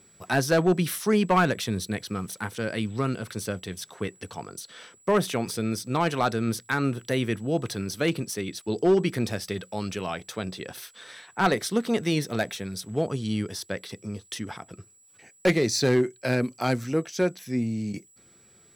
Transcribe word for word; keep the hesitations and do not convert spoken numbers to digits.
As there will be three by-elections next month after a run of Conservatives quit the Commons. Boris Johnson's, Nigel Adams and David Warburton's vacant seats will all be contested on July twentieth. Alex, looking at these elections, what are you expecting to happen? Okay, so um, I've looked at the